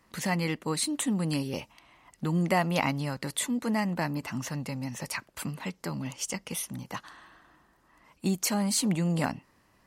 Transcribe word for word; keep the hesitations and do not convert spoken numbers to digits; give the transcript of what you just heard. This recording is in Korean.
부산일보 신춘문예에 농담이 아니어도 충분한 밤이 당선되면서 작품 활동을 시작했습니다. 이천십육 년